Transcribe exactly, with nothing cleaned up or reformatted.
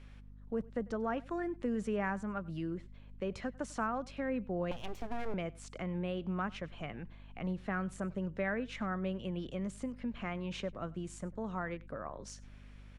With the delightful enthusiasm of youth, they took the solitary boy into their midst and made much of him, and he found something very charming in the innocent companionship of these simple-hearted girls.